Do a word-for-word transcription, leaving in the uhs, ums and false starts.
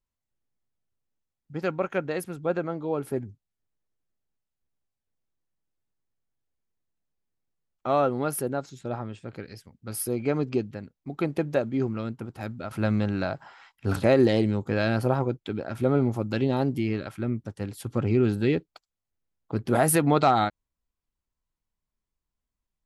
بيتر باركر ده اسم سبايدر مان جوه الفيلم. اه الممثل نفسه صراحة مش فاكر اسمه، بس جامد جدا. ممكن تبدأ بيهم لو انت بتحب افلام ال- الخيال العلمي وكده. انا صراحة كنت افلام المفضلين عندي هي الافلام بتاعت السوبر هيروز ديت. كنت بحس بمتعة.